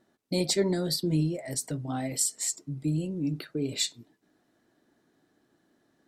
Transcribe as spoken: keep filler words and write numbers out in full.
Nature knows me as the wisest being in creation.